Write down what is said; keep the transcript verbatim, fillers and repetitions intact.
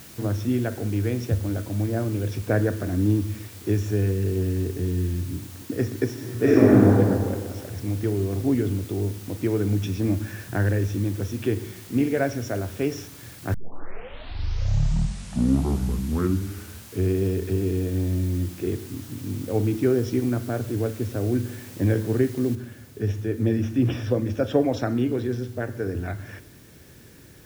Así la convivencia con la comunidad universitaria para mí es, eh, eh, es, es, es lo mejor que puede pasar, es motivo de orgullo, es motivo, motivo de muchísimo agradecimiento. Así que mil gracias a la F E S, a Manuel, eh, eh, que omitió decir una parte, igual que Saúl, en el currículum, este, me distingue su amistad, somos amigos y eso es parte de la